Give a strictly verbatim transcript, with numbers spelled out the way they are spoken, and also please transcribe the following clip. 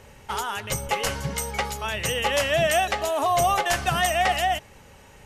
आन के